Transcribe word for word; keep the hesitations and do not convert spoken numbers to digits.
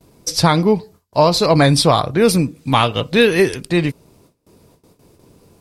tango også om ansvaret. Det er jo sådan meget godt. Det, det er de